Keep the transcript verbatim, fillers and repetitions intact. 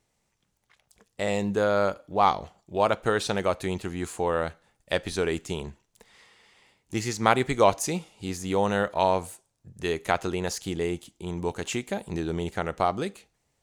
And uh, wow, what a person I got to interview for uh, episode eighteen. This is Mario Pigozzi. He's the owner of the Catalina Ski Lake in Boca Chica in the Dominican Republic.